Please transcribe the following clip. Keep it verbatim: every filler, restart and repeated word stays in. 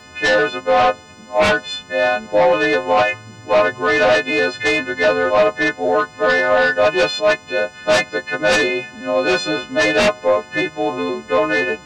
There's the thought, art, and quality of life. A lot of great ideas came together. A lot of people worked very hard. I'd just like to thank the committee. You know, this is made up of people who donated